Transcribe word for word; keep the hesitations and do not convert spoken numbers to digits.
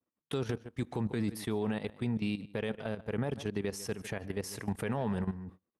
c'è più competizione e quindi per, eh, per emergere devi essere, cioè, devi essere un fenomeno,